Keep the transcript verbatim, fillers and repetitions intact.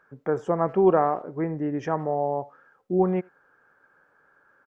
per sua natura, quindi diciamo unico.